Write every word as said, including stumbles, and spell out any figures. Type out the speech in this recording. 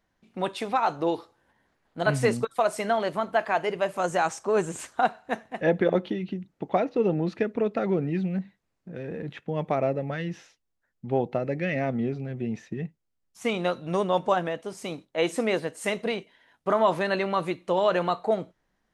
motivador. Na hora que você Uhum. escuta, fala assim, não, levanta da cadeira e vai fazer as coisas. É pior que, que quase toda música é protagonismo, né? É, é tipo uma parada mais voltada a ganhar mesmo, né? Vencer. Sim, no, no No Power Metal, sim. É isso mesmo, é sempre promovendo ali uma vitória, uma conquista